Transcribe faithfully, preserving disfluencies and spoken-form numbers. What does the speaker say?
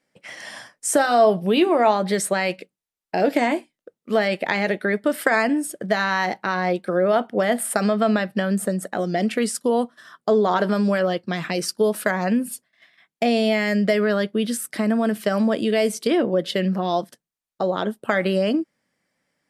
So we were all just like, okay. Like, I had a group of friends that I grew up with. Some of them I've known since elementary school. A lot of them were like my high school friends. And they were like, we just kind of want to film what you guys do, which involved a lot of partying.